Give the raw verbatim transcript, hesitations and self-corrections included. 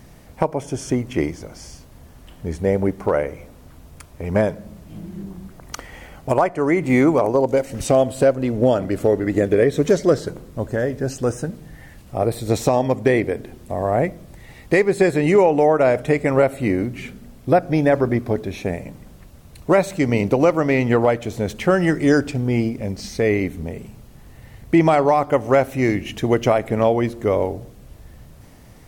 Help us to see Jesus. In His name we pray. Amen. Well, I'd like to read you a little bit from Psalm seventy-one before we begin today. So just listen, okay? Just listen. Uh, this is a Psalm of David, all right? David says, "In you, O Lord, I have taken refuge. Let me never be put to shame. Rescue me and deliver me in your righteousness. Turn your ear to me and save me. Be my rock of refuge to which I can always go.